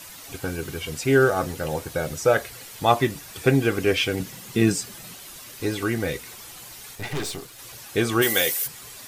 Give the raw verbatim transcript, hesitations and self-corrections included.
definitive editions here. I'm going to look at that in a sec. Mafia Definitive Edition is his remake. His, his remake